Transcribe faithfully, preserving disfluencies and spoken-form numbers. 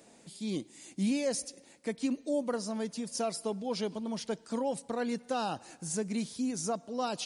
Есть каким образом войти в Царство Божие, потому что кровь пролита за грехи, за плач.